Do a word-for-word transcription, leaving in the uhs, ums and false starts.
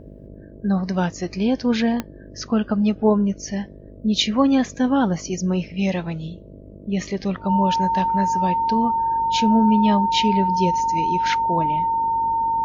Но в двадцать лет уже, сколько мне помнится, ничего не оставалось из моих верований, если только можно так назвать то, чему меня учили в детстве и в школе.